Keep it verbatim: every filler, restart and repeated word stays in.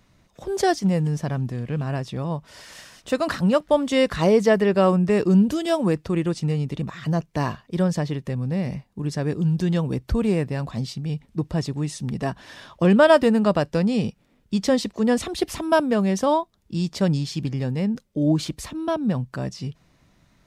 혼자 지내는 사람들을 말하죠. 최근 강력범죄 가해자들 가운데 은둔형 외톨이로 지낸 이들이 많았다. 이런 사실 때문에 우리 사회 은둔형 외톨이에 대한 관심이 높아지고 있습니다. 얼마나 되는가 봤더니 이천십구 년 삼십삼만 명에서 이천이십일 년엔 오십삼만 명까지